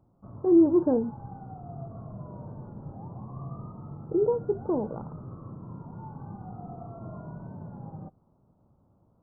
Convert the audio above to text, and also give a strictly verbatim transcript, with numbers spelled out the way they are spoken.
那你也不可能，应该是够了。